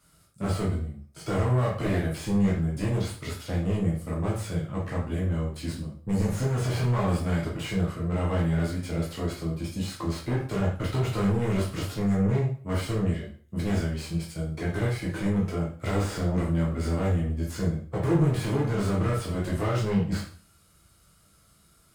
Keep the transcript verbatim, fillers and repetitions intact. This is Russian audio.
Особенный. второго апреля – Всемирный день распространения информации о проблеме аутизма. Медицина совсем мало знает о причинах формирования и развития расстройства аутистического спектра, при том, что они распространены во всем мире, вне зависимости от географии, климата, расы, уровня образования и медицины. Попробуем сегодня разобраться в этой важной и